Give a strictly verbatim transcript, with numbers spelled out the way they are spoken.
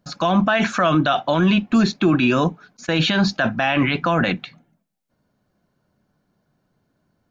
was compiled from the only two studio sessions the band recorded.